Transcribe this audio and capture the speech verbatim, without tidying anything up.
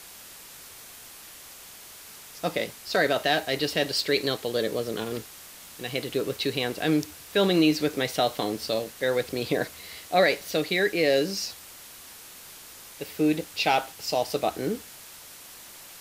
Okay, sorry about that. I just had to straighten out the lid. It wasn't on, and I had to do it with two hands. I'm filming these with my cell phone, so bear with me here. All right, so here is the food chop salsa button.